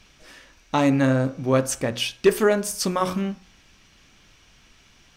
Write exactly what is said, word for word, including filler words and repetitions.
eine Word Sketch Difference zu machen.